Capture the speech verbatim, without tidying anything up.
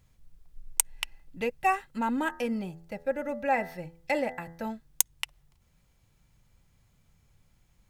Ɖeka, mama ene, teƒeɖoɖo blaeve, ele atɔ̃.